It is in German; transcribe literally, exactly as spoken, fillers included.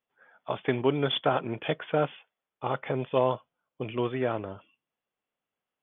aus den Bundesstaaten Texas, Arkansas und Louisiana.